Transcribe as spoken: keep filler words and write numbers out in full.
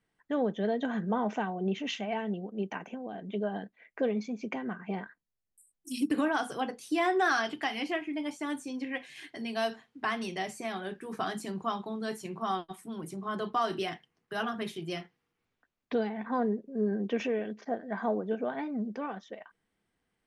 那我觉得就很冒犯我，你是谁啊？你你打听我这个个人信息干嘛呀？你多少岁？我的天呐，就感觉像是那个相亲，就是那个把你的现有的住房情况、工作情况、父母情况都报一遍，不要浪费时间。对，然后嗯，就是他，然后我就说，哎，你多少岁啊？